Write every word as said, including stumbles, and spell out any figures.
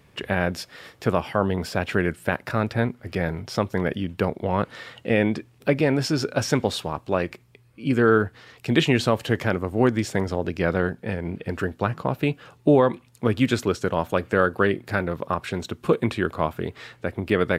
which adds to the harming saturated fat content. Again, something that you don't want. And again, this is a simple swap. Like, either condition yourself to kind of avoid these things altogether and, and drink black coffee, or like you just listed off, like there are great kind of options to put into your coffee that can give it that